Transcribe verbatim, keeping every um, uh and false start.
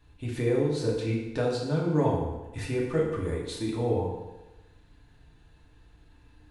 He feels that he does no wrong if he appropriates the ore.